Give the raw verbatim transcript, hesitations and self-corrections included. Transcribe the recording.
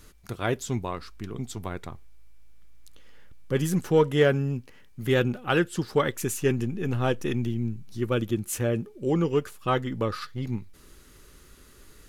drei zum Beispiel und so weiter. Bei diesem Vorgehen werden alle zuvor existierenden Inhalte in den jeweiligen Zellen ohne Rückfrage überschrieben.